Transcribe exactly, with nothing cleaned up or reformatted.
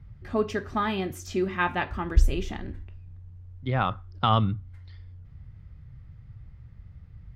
coach your clients to have that conversation. Yeah. Um,